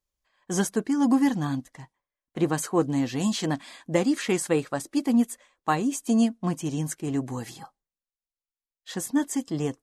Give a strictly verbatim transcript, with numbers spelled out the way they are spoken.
Заступила гувернантка, превосходная женщина, дарившая своих воспитанниц поистине материнской любовью. Шестнадцать лет